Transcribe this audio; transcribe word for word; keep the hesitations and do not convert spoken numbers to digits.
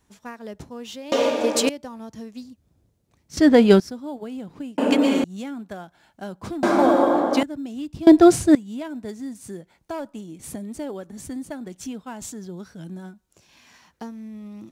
voir le projet de Dieu dans notre vie. 是的，有时候我也会跟你一样的呃困惑，觉得每一天都是一样的日子，到底神在我的身上的计划是如何呢？嗯，